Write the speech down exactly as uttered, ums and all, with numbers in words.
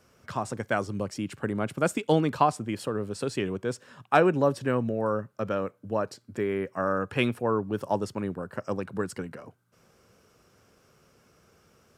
cost like a thousand bucks each pretty much, but that's the only cost that they've sort of associated with this. I would love to know more about what they are paying for with all this money, where like where it's going to go.